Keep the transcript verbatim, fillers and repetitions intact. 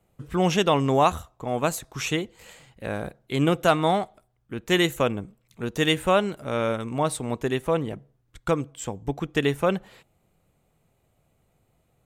plonger dans le noir quand on va se coucher euh, et notamment le téléphone. Le téléphone, euh, moi sur mon téléphone, il y a comme sur beaucoup de téléphones,